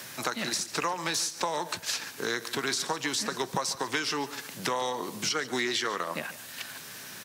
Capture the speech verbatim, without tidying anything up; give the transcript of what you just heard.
Taki Nie. stromy stok, który schodził z tego płaskowyżu do brzegu jeziora. Yeah.